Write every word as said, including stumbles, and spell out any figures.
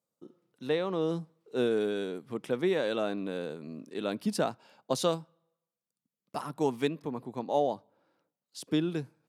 lave noget øh, på et klaver eller en, øh, eller en guitar, og så bare gå og vente på, at man kunne komme over, spille det,